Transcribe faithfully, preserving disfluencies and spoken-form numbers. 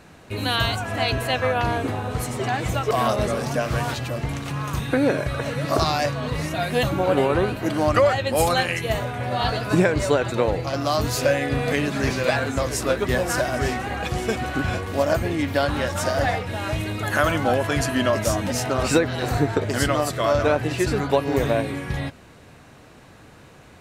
Good night. Thanks, everyone. Hi. Good morning. Good morning. Good morning. I haven't morning. slept yet. You haven't slept at all. I love saying repeatedly that I have not slept yet, Sad. What haven't you done yet, Sad? How many more things have you not done? It's not. She's like, have you not skydived? No, I think she's just blocking her name.